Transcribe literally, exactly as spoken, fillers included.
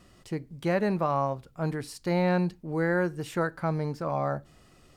to get involved, understand where the shortcomings are,